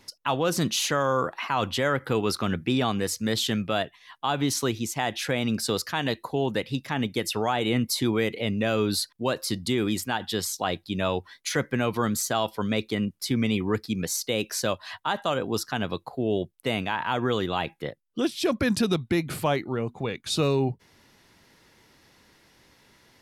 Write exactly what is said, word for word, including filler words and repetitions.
I wasn't sure how Jericho was going to be on this mission, but obviously he's had training, so it's kind of cool that he kind of gets right into it and knows what to do. He's not just like, you know, tripping over himself or making too many rookie mistakes. So I thought it was kind of a cool thing. I, I really liked it. Let's jump into the big fight real quick. So